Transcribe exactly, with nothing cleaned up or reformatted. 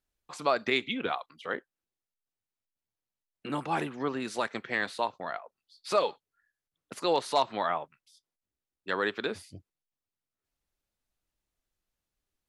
about debuted albums, right? Nobody really is like comparing sophomore albums. So let's go with sophomore albums. Y'all ready for this?